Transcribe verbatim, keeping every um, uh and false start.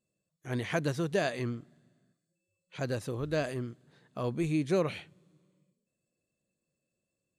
يعني حدثه دائم حدثه دائم أو به جرح